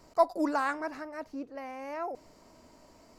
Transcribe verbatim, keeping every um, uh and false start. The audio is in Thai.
ก็กูล้างมาทั้งอาทิตย์แล้ว